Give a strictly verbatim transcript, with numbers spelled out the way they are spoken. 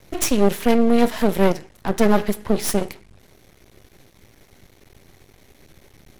Ti yw'r ffrind mwyaf hyfryd, a dyna'r peth pwysig.